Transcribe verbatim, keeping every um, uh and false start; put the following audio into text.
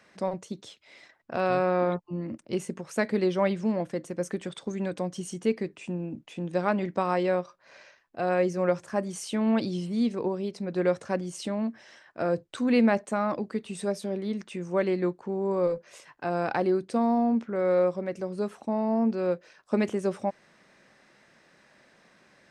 authentique. Mmh. Hem et c'est pour ça que les gens y vont, en fait. C'est parce que tu retrouves une authenticité que tu n tu ne verras nulle part ailleurs. Heu, ils ont leurs traditions, ils vivent au rythme de leurs traditions. Heu, tous les matins, où que tu sois sur l'île, tu vois les locaux, heu heu, aller au temple, heu, remettre leurs offrandes, heu, remettre les offrandes